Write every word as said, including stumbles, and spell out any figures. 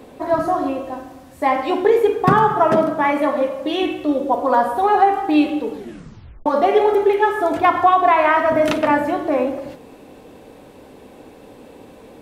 Porque eu sou rica, certo? E o principal problema do país, eu repito, população, eu repito, o poder de multiplicação que a pobraiada desse Brasil tem.